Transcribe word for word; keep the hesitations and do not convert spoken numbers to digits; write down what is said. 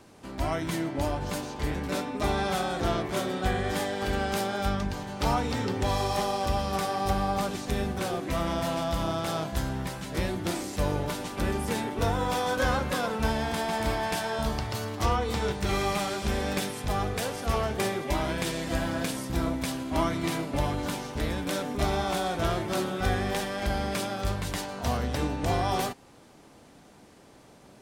Are you washed in the blood of the Lamb? Are you washed in the blood, in the soul-cleansing blood of the Lamb? Are you done and spotless? Are they white as snow? Are you washed in the blood of the Lamb? Are you washed?